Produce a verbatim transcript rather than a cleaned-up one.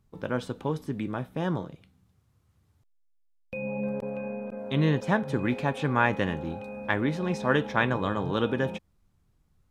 that are supposed to be my family. In an attempt to recapture my identity, I recently started trying to learn a little bit of